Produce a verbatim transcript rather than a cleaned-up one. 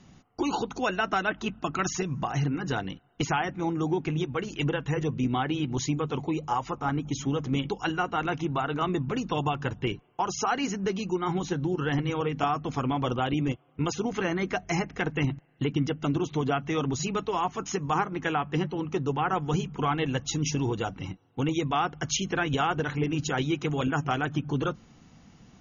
कोई खुद को अल्लाह ताला की पकड़ से बाहर न जाने। इस आयत में उन लोगों के लिए बड़ी इबरत है जो बीमारी, मुसीबत और कोई आफत आने की सूरत में तो अल्लाह ताला की बारगाह में बड़ी तौबा करते और सारी जिंदगी गुनाहों से दूर रहने और इताअत और फरमाबरदारी में मसरूफ रहने का अहद करते हैं, लेकिन जब तंदुरुस्त हो जाते और मुसीबत और आफत से बाहर निकल आते हैं तो उनके दोबारा वही पुराने लक्षण शुरू हो जाते हैं। उन्हें ये बात अच्छी तरह याद रख लेनी चाहिए कि वो अल्लाह ताला की कुदरत